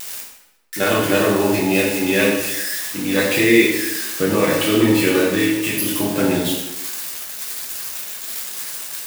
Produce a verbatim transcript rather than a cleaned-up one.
Claro, claro, no, genial, genial. Y mira que, bueno, ahora que lo mencionas de que tus compañeros